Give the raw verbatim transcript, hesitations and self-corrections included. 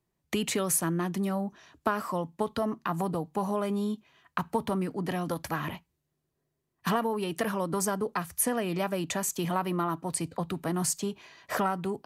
Týčil sa nad ňou, páchol potom a vodou poholení a potom ju udrel do tváre. Hlavou jej trhlo dozadu a v celej ľavej časti hlavy mala pocit otúpenosti, chladu